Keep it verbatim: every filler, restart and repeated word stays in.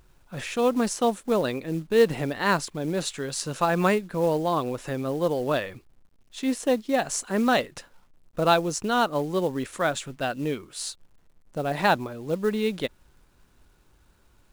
I showed myself willing, and bid him ask my mistress if I might go along with him a little way. She said yes, I might, but I was not a little refreshed with that news, that I had my liberty again.